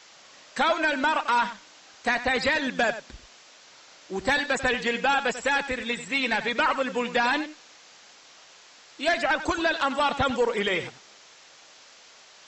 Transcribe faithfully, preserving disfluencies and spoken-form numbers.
كون المرأة تتجلبب وتلبس الجلباب الساتر للزينة في بعض البلدان يجعل كل الأنظار تنظر إليها،